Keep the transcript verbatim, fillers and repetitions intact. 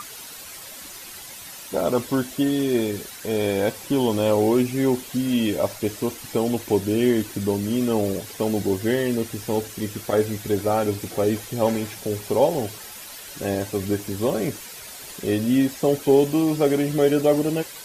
Cara, porque é aquilo, né? Hoje o que as pessoas que estão no poder, que dominam, que estão no governo, que são os principais empresários do país que realmente controlam, né, essas decisões, eles são todos, a grande maioria do agronegócio.